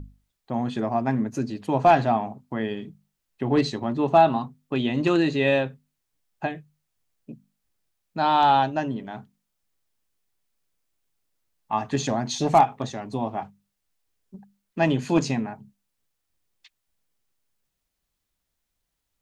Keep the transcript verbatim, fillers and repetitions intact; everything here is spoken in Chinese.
东西的话，那你们自己做饭上会就会喜欢做饭吗？会研究这些烹？那那你呢？啊，就喜欢吃饭，不喜欢做饭。那你父亲呢？